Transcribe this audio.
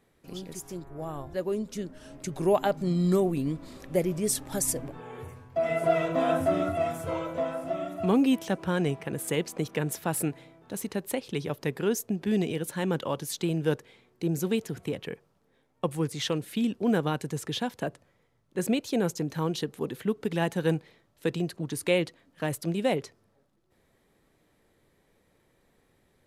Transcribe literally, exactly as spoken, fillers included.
Yes. To think, wow, they're going to, to grow up knowing that it is possible. Mongi Tlhapane kann es selbst nicht ganz fassen, dass sie tatsächlich auf der größten Bühne ihres Heimatortes stehen wird, dem Soweto Theatre. Obwohl sie schon viel Unerwartetes geschafft hat. Das Mädchen aus dem Township wurde Flugbegleiterin, verdient gutes Geld, reist um die Welt.